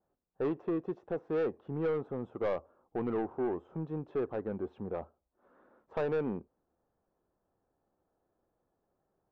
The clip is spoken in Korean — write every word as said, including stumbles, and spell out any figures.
에이치에이치 치타스의 김희연 선수가 오늘 오후 숨진 채 발견됐습니다. 사인은